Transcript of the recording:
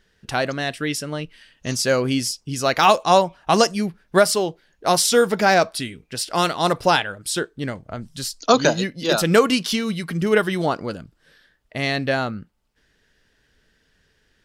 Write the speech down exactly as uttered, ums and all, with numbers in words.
title match recently. And so he's he's like, I'll I'll I'll let you wrestle. I'll serve a guy up to you just on, on a platter. I'm ser- you know, I'm just okay. You, you, yeah. It's a no D Q. You can do whatever you want with him. And um